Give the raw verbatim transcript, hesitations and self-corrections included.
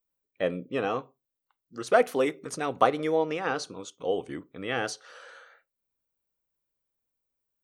And, you know, respectfully, it's now biting you on the ass, most all of you in the ass.